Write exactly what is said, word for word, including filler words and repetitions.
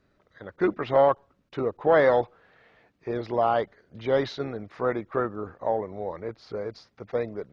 And a Cooper's hawk to a quail is like Jason and Freddy Krueger all in one. It's, uh, it's the thing that